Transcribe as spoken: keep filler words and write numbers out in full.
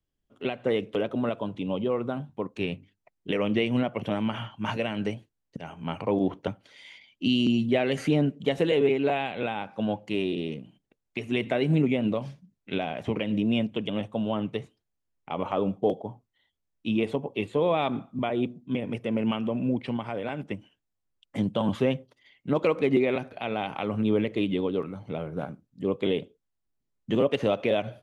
la trayectoria como la continuó Jordan, porque LeBron James es una persona más, más grande, o sea, más robusta, y ya, le sien- ya se le ve la, la, como que, que le está disminuyendo la, su rendimiento, ya no es como antes, ha bajado un poco, y eso, eso ah, va a ir me, me esté mermando mucho más adelante. Entonces, no creo que llegue a, las- a la- a los niveles que llegó Jordan, la verdad. Yo creo que le, yo creo que se va a quedar.